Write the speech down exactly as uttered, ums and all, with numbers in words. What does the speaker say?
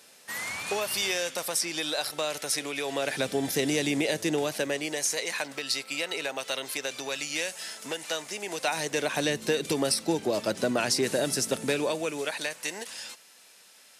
وفي تفاصيل الأخبار، تصل اليوم رحلة ثانية لمئة وثمانين سائحا بلجيكيا إلى مطار انفيذا الدولي من تنظيم متعهد الرحلات توماس كوك. وقد تم عشية أمس استقبال أول رحلة